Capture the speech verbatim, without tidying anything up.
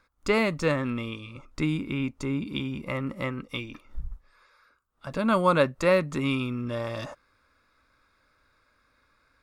Dedenne. D E D E N N E. I don't know what a dedenne